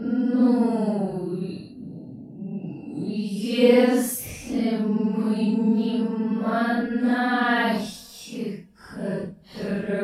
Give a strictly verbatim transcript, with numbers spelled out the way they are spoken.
Ну, если мы не монахи,